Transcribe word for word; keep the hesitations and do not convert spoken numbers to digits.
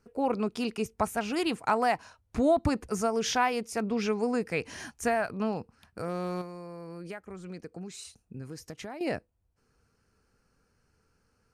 рекордну кількість пасажирів, але попит залишається дуже великий. Це, ну, е- як розуміти, комусь не вистачає?